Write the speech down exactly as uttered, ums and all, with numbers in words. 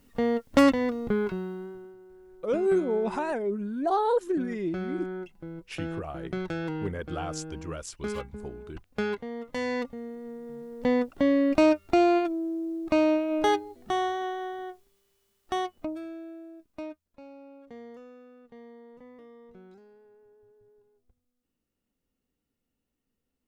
"Oh, how lovely!" she cried, when at last the dress was unfolded.